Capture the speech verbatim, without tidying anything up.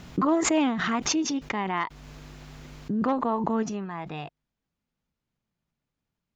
午前はちじから午後ごじまで。